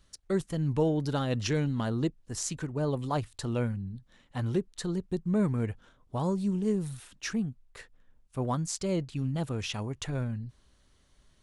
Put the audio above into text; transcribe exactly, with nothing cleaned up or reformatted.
Earth and bowl did I adjourn my lip the secret well of life to learn, and lip to lip it murmured, while you live, drink, for once dead you never shall return.